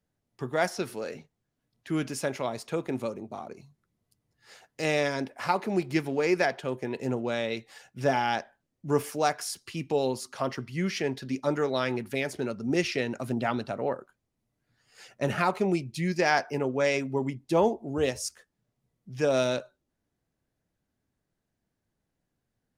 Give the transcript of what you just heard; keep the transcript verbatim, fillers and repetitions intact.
progressively to a decentralized token voting body? And how can we give away that token in a way that reflects people's contribution to the underlying advancement of the mission of endowment dot org? And how can we do that in a way where we don't risk the